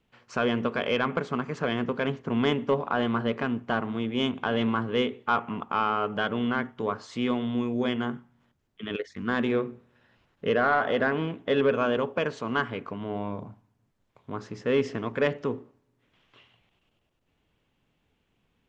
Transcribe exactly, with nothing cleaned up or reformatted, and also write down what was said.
Sabían tocar, eran personas que sabían tocar instrumentos, además de cantar muy bien, además de a- a dar una actuación muy buena en el escenario. Era, eran el verdadero personaje, como, como así se dice, ¿no crees tú?